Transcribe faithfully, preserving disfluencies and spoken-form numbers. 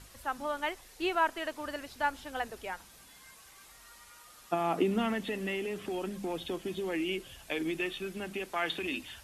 സംഭവങ്ങൾ. ഈ വാർത്തയുടെ കൂടുതൽ വിശദാംശങ്ങൾ എന്തൊക്കെയാണ്? ഇന്നാണ് ചെന്നൈയിലെ ഫോറിൻ പോസ്റ്റ് ഓഫീസ് വഴി വിദേശത്ത് നിന്നെത്തിയ പാഴ്സലിൽ